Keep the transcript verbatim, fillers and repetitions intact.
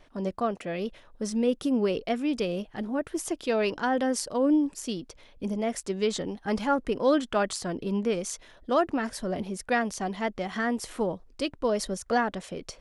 on the contrary, was making way every day, and what with securing Alda's own seat in the next division and helping old Dodgson in this, Lord Maxwell and his grandson had their hands full. Dick Boyce was glad of it.